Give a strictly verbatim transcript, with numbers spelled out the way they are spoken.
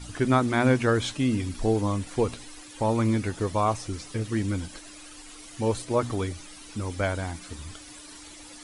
We could not manage our ski and pulled on foot, falling into crevasses every minute. Most luckily, no bad accident.